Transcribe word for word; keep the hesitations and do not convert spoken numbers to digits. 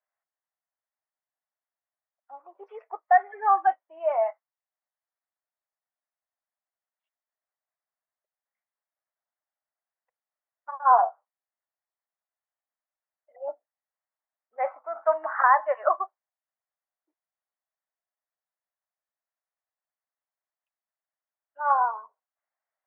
ये चीज कुत्ता जैसे हो सकती है। हाँ, वैसे तो तुम हार गए हो। हाँ,